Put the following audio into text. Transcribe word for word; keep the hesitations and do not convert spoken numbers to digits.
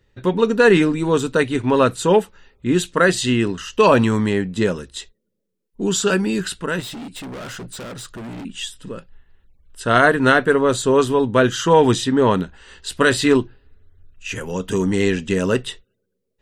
поблагодарил его за таких молодцов и спросил, что они умеют делать. «У самих спросите, ваше царское величество». Царь наперво созвал Большого Семена, спросил: «Чего ты умеешь делать?»